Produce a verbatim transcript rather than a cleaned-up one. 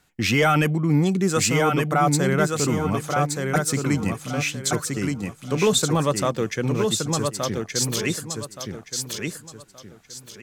že já nebudu nikdy zasahovat do práce redaktorů Mafra, ať si klidně píší, co chtějí. To bylo dvacátého sedmého června dva tisíce třináct. Střih.